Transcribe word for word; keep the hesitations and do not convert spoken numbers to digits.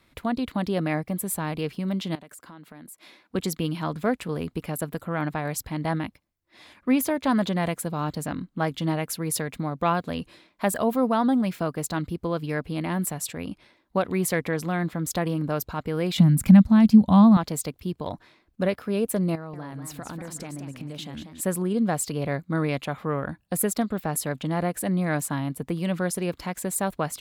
twenty twenty American Society of Human Genetics Conference, which is being held virtually because of the coronavirus pandemic. Research on the genetics of autism, like genetics research more broadly, has overwhelmingly focused on people of European ancestry. What researchers learn from studying those populations can apply to all autistic people, but it creates a narrow lens for understanding the condition, says lead investigator Maria Chahrour, assistant professor of genetics and neuroscience at the University of Texas Southwestern